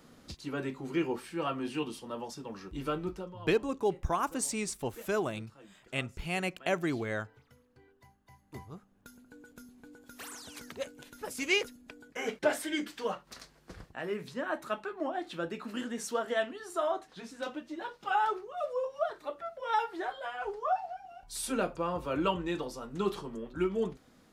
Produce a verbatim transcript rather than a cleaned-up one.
qu'il va découvrir au fur et à mesure de son avancée dans le jeu. Il va notamment biblical prophecies fulfilling and panic everywhere. Uh-huh. Eh, pas si vite! Eh, pas si vite, toi! Allez, viens, attrape-moi, tu vas découvrir des soirées amusantes. Je suis un petit lapin, wouh, wouh, wouh, attrape-moi, viens là, wouh, wouh. Ce lapin va l'emmener dans un autre monde, le monde